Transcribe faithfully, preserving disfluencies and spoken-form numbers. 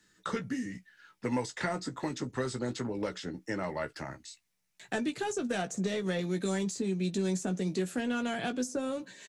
could be the most consequential presidential election in our lifetimes. And because of that, today, Ray, we're going to be doing something different on our episode.